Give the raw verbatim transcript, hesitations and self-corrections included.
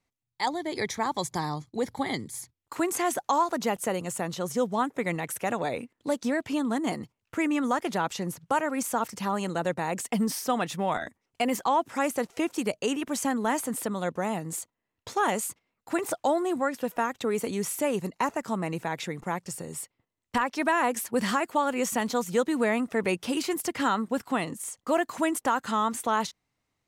Elevate your travel style with Quince. Quince has all the jet-setting essentials you'll want for your next getaway, like European linen, premium luggage options, buttery soft Italian leather bags, and so much more. And is all priced at fifty to eighty percent less than similar brands. Plus, Quince only works with factories that use safe and ethical manufacturing practices. Pack your bags with high-quality essentials you'll be wearing for vacations to come with Quince. Go to quince dot com slash